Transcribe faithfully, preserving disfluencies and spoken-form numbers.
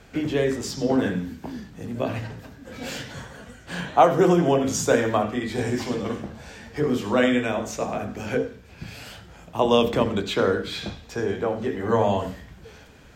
P Js this morning. Anybody? I really wanted to stay in my P Js when the, it was raining outside, but I love coming to church too. Don't get me wrong.